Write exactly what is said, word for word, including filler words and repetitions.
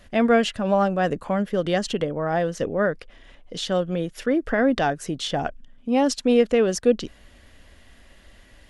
Ambrose come along by the cornfield yesterday where I was at work. He showed me three prairie dogs he'd shot. He asked me if they was good to